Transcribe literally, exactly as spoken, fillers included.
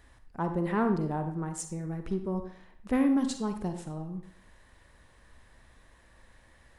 I've been hounded out of my sphere by people very much like that fellow.